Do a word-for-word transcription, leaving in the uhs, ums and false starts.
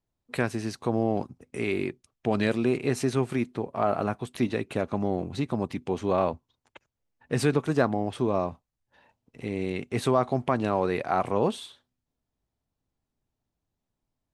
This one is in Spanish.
que haces es como eh, ponerle ese sofrito a, a la costilla y queda como, sí, como tipo sudado. Eso es lo que le llamo sudado. Eh, eso va acompañado de arroz.